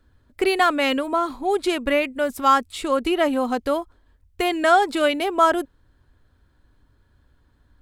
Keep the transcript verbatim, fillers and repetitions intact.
બેકરીના મેનૂમાં હું જે બ્રેડનો સ્વાદ શોધી રહ્યો હતો તે ન જોઈને મારું